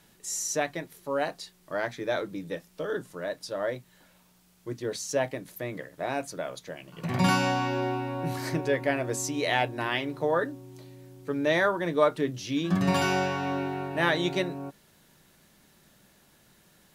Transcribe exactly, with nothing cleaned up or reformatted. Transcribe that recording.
second fret, or actually that would be the third fret, sorry, with your second finger. That's what I was trying to get at. To kind of a C add nine chord. From there, we're going to go up to a G. Now, you can